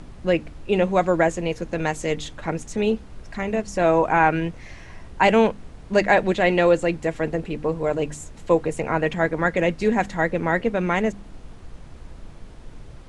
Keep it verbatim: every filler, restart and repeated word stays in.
like, you know, whoever resonates with the message comes to me, kind of. So um, I don't, like, I, which I know is like different than people who are like focusing on their target market. I do have target market, but mine is